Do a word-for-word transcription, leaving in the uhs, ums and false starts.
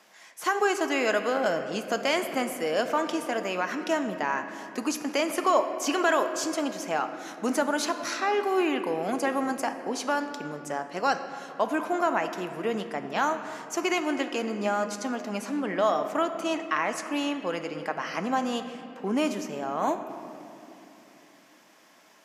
삼 부에서도 여러분 이스터 댄스 댄스 펑키 세러데이와 함께합니다. 듣고 싶은 댄스곡 지금 바로 신청해주세요. 문자번호 샵 팔구일공, 짧은 문자 오십 원, 긴 문자 백 원, 어플 콩과 마이케이 무료니까요. 소개된 분들께는요 추첨을 통해 선물로 프로틴 아이스크림 보내드리니까 많이 많이 보내주세요.